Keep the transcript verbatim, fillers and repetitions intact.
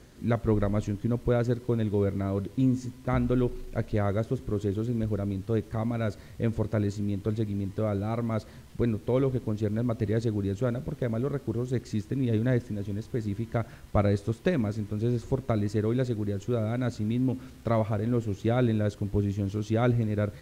la programación que uno puede hacer con el gobernador, incitándolo a que haga estos procesos en mejoramiento de cámaras, en fortalecimiento del seguimiento de alarmas, bueno, todo lo que concierne en materia de seguridad ciudadana, porque además los recursos existen y hay una destinación específica para estos temas. Entonces es fortalecer hoy la seguridad ciudadana, asimismo trabajar en lo social, en la descomposición social, generar